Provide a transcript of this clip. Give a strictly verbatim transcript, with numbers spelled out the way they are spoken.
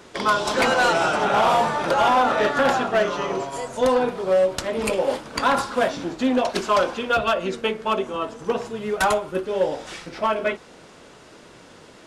There aren't oppressive regimes all over the world anymore. Ask questions, do not be silent, do not let his big bodyguards rustle you out of the door and try to make